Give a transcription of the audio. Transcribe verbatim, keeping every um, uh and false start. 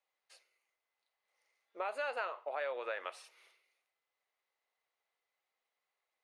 増田さん、おはようございます。